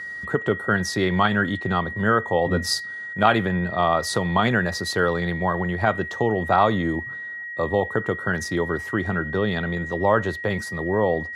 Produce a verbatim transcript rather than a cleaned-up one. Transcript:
Cryptocurrency, a minor economic miracle that's not even uh, so minor necessarily anymore. When you have the total value of all cryptocurrency over three hundred billion, I mean, the largest banks in the world